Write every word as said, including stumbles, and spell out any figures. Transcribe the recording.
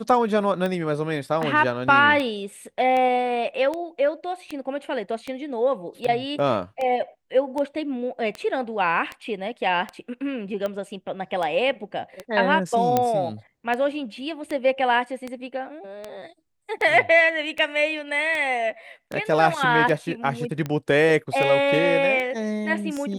Tu tá onde já no, no anime, mais ou menos? Tá onde já no anime? Rapaz, é, eu, eu tô assistindo, como eu te falei, tô assistindo de novo. E aí, Ah, é, eu gostei muito, tirando a arte, né? Que a arte, digamos assim, pra- naquela época, tava é, sim, bom. sim. Mas hoje em dia você vê aquela arte assim, você fica. "Hum", você fica meio, né? Porque não Aquela é uma arte meio de arti- arte artista muito. de boteco, sei lá o quê, né? É, não é É, assim muito sim.